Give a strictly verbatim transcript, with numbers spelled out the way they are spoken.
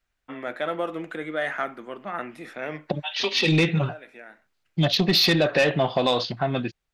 اما كان برضو ممكن اجيب اي حد برضو عندي، فاهم؟ طب ما نشوف مش شلتنا، مختلف يعني. ما تشوف الشله بتاعتنا وخلاص، محمد